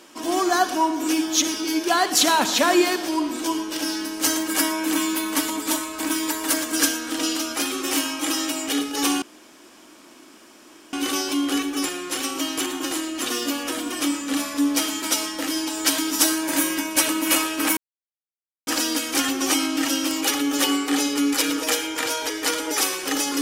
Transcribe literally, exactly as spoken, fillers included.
بلغم هیچی میگن چهچه بلبل